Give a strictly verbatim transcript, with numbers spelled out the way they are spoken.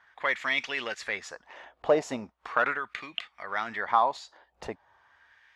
Quite frankly, let's face it, placing predator poop around your house to